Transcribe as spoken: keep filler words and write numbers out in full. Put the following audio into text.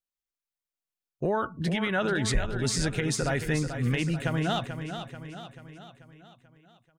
Or to give you another example, this is a case that I think may be coming up.